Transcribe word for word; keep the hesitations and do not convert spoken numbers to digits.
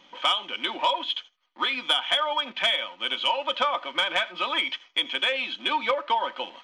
Found a new host? Read the harrowing tale that is all the talk of Manhattan's elite in today's New York Oracle.